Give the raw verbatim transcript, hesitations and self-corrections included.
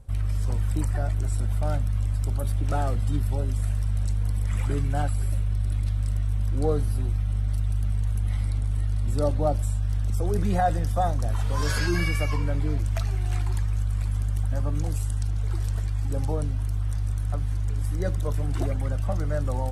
Sofika na Safan, tukapata kibao D-Voice, Benas, Wozu, Zero Bucks. So we be having fun, guys. Kwa hiyo wingi saa kumi na mbili. Never miss Kigamboni. I've sija kuperform Kigamboni. I can't remember what